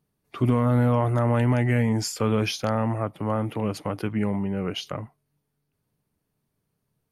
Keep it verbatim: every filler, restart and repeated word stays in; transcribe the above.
تو دوران راهنمایی مگه اینستا داشتم؟ حتما تو قسمت بیوم می نوشتم.